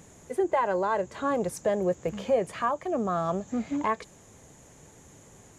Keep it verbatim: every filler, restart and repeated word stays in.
Isn't that a lot of time to spend with the kids? How can a mom mm-hmm. act